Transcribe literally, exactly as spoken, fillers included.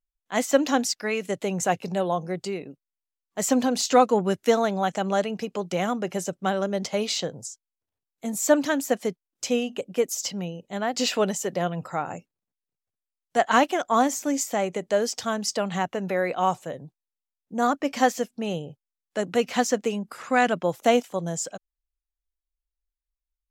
I sometimes grieve the things I can no longer do. I sometimes struggle with feeling like I'm letting people down because of my limitations. And sometimes the fatigue gets to me and I just want to sit down and cry. But I can honestly say that those times don't happen very often, not because of me, but because of the incredible faithfulness of